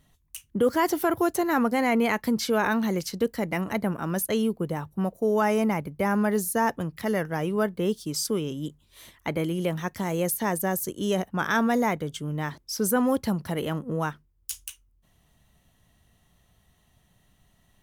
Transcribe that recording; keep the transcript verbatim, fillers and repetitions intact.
Doka ta farko tana magana ne akan cewa an halicci dukkan ɗan adam a matsayi guda kuma kowa yana da damar zaɓin kalar rayuwar da yake so ya yi. A dalilin haka ya sa za su iya ma'amala da juna su zamo tamkar 'yan uwa.